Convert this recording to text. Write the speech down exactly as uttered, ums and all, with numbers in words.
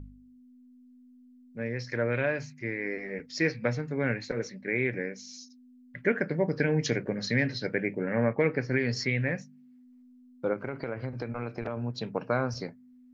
No, y es que la verdad es que sí es bastante buena, la historia es increíble. Es... Creo que tampoco tiene mucho reconocimiento esa película, ¿no? Me acuerdo que salió en cines, pero creo que la gente no le ha tirado mucha importancia.